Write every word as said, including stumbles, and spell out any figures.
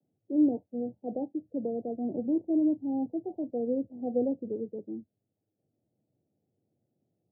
این نقطه هدفی است که باید از آن عبور کنیم و تمرکز خود بر روی تحولاتی بگذاریم.